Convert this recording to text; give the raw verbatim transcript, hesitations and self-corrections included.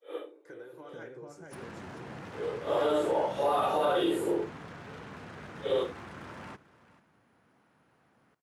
可能花太多时间。然后那什么花花艺术，就